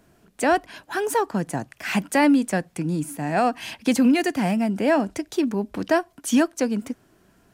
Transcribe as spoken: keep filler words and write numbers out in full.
젖, 황석어젖, 가짜미젖 등이 있어요. 이렇게 종류도 다양한데요. 특히 무엇보다 지역적인 특